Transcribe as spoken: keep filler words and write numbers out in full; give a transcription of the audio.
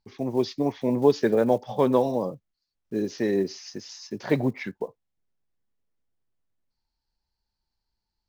le fond de veau. Sinon, le fond de veau, c'est vraiment prenant. Euh, c'est, c'est, c'est très goûtu, quoi.